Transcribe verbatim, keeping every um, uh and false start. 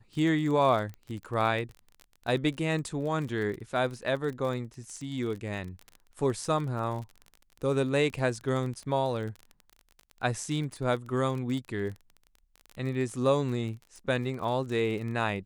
"Here you are," he cried. I began to wonder if I was ever going to see you again, for somehow, though the lake has grown smaller, I seem to have grown weaker, and it is lonely spending all day and night